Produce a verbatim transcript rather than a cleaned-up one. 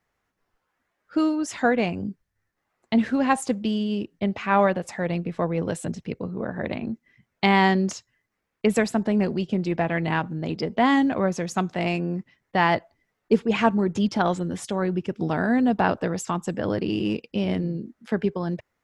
who's hurting and who has to be in power that's hurting before we listen to people who are hurting. And is there something that we can do better now than they did then? Or is there something that if we had more details in the story, we could learn about the responsibility in for people in